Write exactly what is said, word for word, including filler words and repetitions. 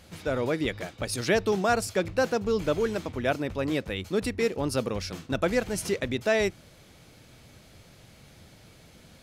второго века. По сюжету, Марс когда-то был довольно популярной планетой, но теперь он заброшен. На поверхности обитает